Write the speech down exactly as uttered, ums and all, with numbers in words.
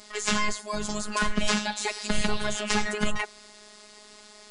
His last words was my name. Now check it, I'm resurrecting it.